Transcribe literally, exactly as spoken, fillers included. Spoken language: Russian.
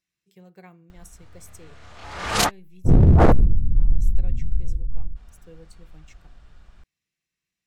килограмм мяса и костей в виде а, строчек и звука с твоего телефончика.